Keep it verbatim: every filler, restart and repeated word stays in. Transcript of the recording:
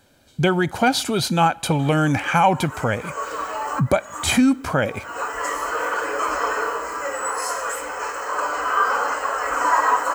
Their request was not to learn how to pray, but to pray.